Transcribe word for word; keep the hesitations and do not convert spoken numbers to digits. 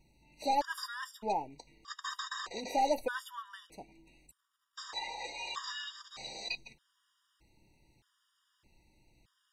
Try one. We'll try the first one later.